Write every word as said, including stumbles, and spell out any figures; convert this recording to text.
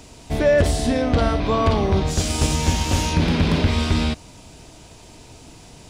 Fish in my bones.